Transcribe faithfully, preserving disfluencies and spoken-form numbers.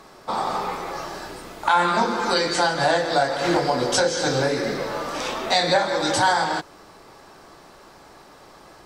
I know you ain't trying to act like you don't want to touch the lady. And that was the time